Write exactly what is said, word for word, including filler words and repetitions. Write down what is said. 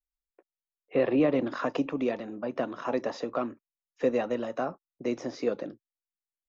Herriaren jakituriaren baitan jarrita zeukan, fedea dela eta, deitzen zioten.